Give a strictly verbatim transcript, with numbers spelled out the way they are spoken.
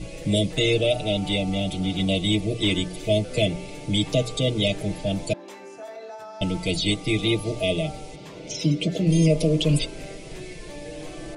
Mampera Andriamiandry Nirinarivo Eric Frankana mitatitra ny akon'ny fanokana gazety Rivo Ala. Tsy tokony atao ohatran'ny